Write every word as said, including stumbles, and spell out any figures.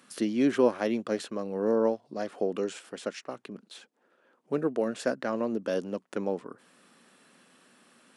It's the usual hiding place among rural life holders for such documents. Winterbourne sat down on the bed and looked them over.